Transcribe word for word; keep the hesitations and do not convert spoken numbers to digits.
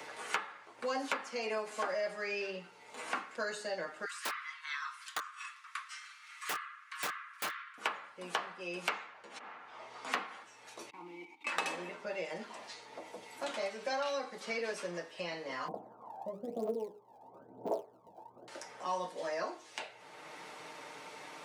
one potato for every person or person and a half. So you can gauge how many to put in. Okay, we've got all our potatoes in the pan now. I'll take a little olive oil.